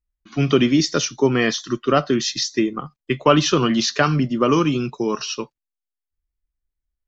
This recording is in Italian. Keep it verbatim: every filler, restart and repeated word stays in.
punto di vista su come è strutturato il sistema e quali sono gli scambi di valori in corso.